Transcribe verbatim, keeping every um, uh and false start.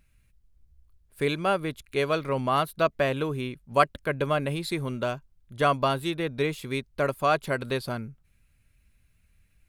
ਫਿਲਮਾਂ ਵਿਚ ਕੇਵਲ ਰੋਮਾਂਸ ਦਾ ਪਹਿਲੂ ਹੀ ਵੱਟ ਕੱਢਵਾਂ ਨਹੀਂ ਸੀ ਹੁੰਦਾ, ਜਾਂਬਾਜ਼ੀ ਦੇ ਦ੍ਰਿਸ਼ ਵੀ ਤੜਫਾ ਛੱਡਦੇ ਸਨ.